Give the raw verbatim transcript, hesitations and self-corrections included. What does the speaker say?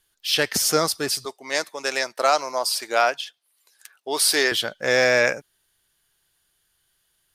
checksums para esse documento quando ele entrar no nosso SIGAD. Ou seja, é,